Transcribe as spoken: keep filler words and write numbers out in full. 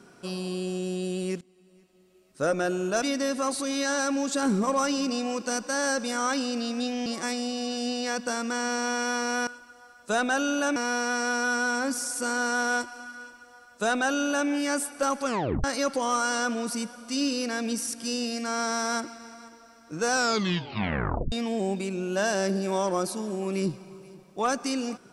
فمن لم يجد فصيام شهرين متتابعين من أن يتماسا فمن لم فمن لم يستطع إطعام ستين مسكينا ذلك آمنوا بالله ورسوله وتلك